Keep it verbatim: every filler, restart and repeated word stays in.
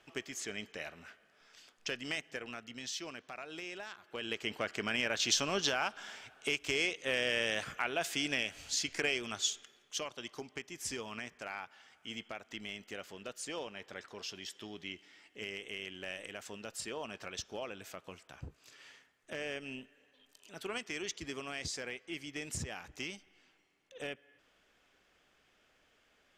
competizione interna, cioè di mettere una dimensione parallela a quelle che in qualche maniera ci sono già e che eh, alla fine si crei una sorta di competizione tra i dipartimenti e la fondazione, tra il corso di studi e, e, il, e la fondazione, tra le scuole e le facoltà. Ehm, naturalmente i rischi devono essere evidenziati eh,